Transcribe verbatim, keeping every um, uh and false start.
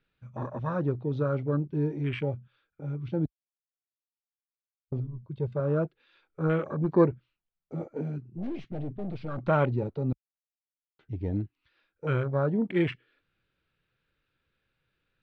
a, a vágyakozásban, és a, most nem a kutyafáját, amikor nem ismerjük pontosan a tárgyát, annak igen. vágyunk, és